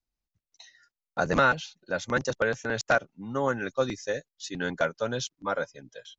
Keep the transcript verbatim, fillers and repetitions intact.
Además, las manchas parecen estar no en el códice, sino en cartones más recientes.